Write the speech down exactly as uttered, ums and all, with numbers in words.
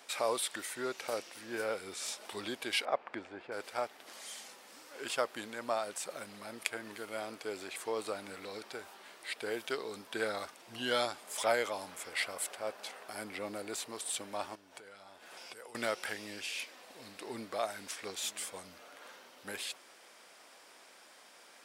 das Haus geführt hat, wie er es politisch abgesichert hat. Ich habe ihn immer als einen Mann kennengelernt, der sich vor seine Leute stellte und der mir Freiraum verschafft hat, einen Journalismus zu machen, der, der unabhängig und unbeeinflusst von Mächten